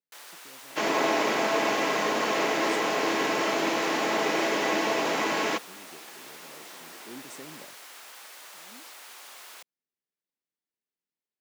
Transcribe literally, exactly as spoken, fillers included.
In December.